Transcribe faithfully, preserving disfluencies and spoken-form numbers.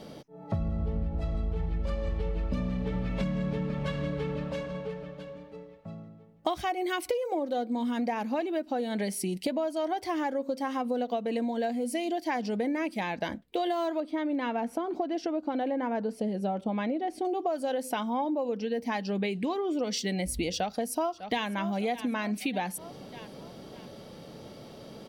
آخرین هفته مرداد ماه هم در حالی به پایان رسید که بازارها تحرک و تحول قابل ملاحظه‌ای رو تجربه نکردند. دلار با کمی نوسان خودش رو به کانال نود و سه هزار تومانی رسوند و بازار سهام با وجود تجربه دو روز رشد نسبی شاخص‌ها در نهایت منفی بست.